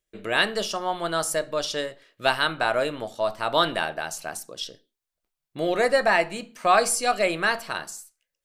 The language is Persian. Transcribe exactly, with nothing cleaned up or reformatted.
برند شما مناسب باشه و هم برای مخاطبان در دسترس باشه. مورد بعدی پرایس یا قیمت هست.